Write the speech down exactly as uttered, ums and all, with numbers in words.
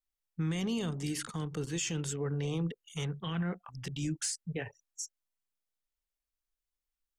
Many of these compositions were named in honor of the Duke's guests.